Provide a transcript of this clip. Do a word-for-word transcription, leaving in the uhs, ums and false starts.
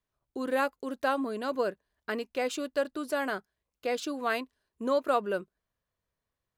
उर्राक उरता म्हयनोभर आनी कॅश्यू तर तूं जाणा कॅश्यू वायन नो प्रॉब्लम.